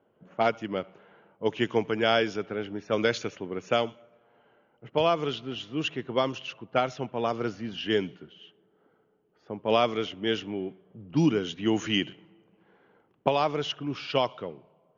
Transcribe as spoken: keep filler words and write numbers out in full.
Fátima, ou que acompanhais a transmissão desta celebração, as palavras de Jesus que acabamos de escutar são palavras exigentes, são palavras mesmo duras de ouvir, palavras que nos chocam,